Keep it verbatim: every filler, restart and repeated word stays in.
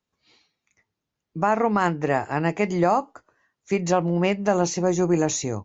Va romandre en aquest lloc fins al moment de la seva jubilació.